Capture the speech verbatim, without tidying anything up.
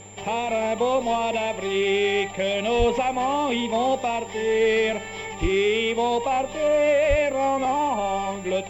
Par un beau mois d'avril que nos amants y vont partir, ils vont partir en Angleterre.